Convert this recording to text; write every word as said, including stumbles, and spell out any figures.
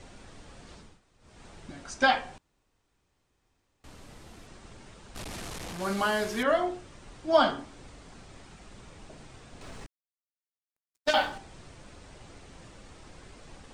Next step. one minus zero, one. Step.